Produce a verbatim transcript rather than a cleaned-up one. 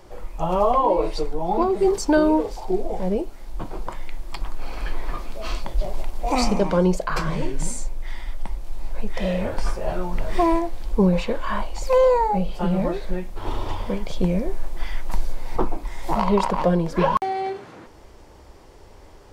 Oh, it's a rolling Logan Snow. Cool. Ready? You see the bunny's eyes? Right there. Where's your eyes? Right here. Right here. And here's the bunny's mouth.